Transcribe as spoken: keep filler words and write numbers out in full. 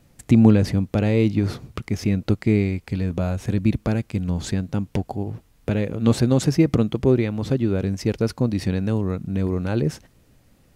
estimulación para ellos, porque siento que, que les va a servir para que no sean tampoco, para, no sé, no sé si de pronto podríamos ayudar en ciertas condiciones neuro, neuronales